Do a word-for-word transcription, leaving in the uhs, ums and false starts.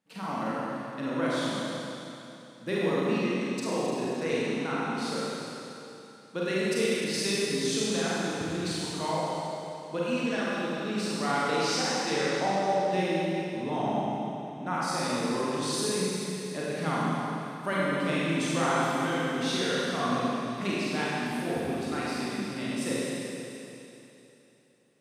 counter in a restaurant. They were immediately told that they would not be served. But they continued to sit and shoot after the police were called. But even after the police arrived, they sat there all day long, not saying a word, just sitting at the counter. Frank McCain, who described the remember the sheriff come and pace back and forth with his nightstick in his hand, said,